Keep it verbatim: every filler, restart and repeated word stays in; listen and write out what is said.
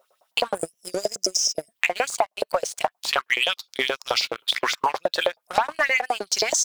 И мы, его ведущие, Олеся и Костя. Всем привет, привет, наши слушатели. Вам, наверное, интересно,